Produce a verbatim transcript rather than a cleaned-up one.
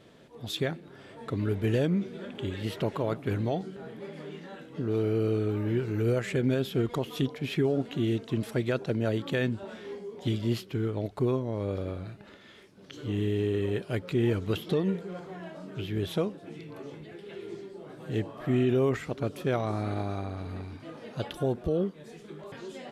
anciens, comme le Belém, qui existe encore actuellement, le, le H M S Constitution, qui est une frégate américaine qui existe encore, euh, qui est hackée à Boston, aux U S A. Et puis là, je suis en train de faire un, un trois ponts